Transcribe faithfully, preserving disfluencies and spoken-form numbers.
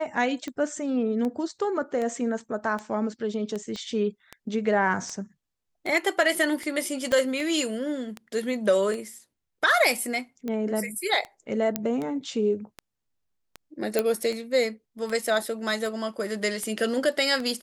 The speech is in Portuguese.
aí, tipo assim, não costuma ter assim nas plataformas pra gente assistir de graça. É, tá parecendo um filme assim de dois mil e um, dois mil e dois. Parece, né? É, ele, não sei é, se é. Ele é bem antigo. Mas eu gostei de ver. Vou ver se eu acho mais alguma coisa dele assim que eu nunca tenha visto